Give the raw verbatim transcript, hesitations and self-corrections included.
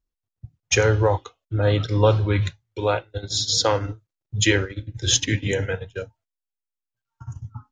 Joe Rock made Ludwig Blattner's son, Jerry, the studio manager.